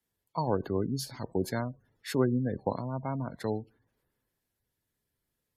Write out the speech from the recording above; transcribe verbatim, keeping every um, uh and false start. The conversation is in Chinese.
奥尔德伊斯塔国家是位于美国阿拉巴马州